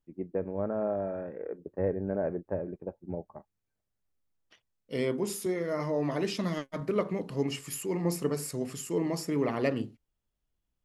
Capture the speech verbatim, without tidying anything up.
جدا، وانا بيتهيألي ان انا قابلتها قبل كده في الموقع. آه، بص، آه، هو معلش انا هعدل لك نقطه. هو مش في السوق المصري بس، هو في السوق المصري والعالمي.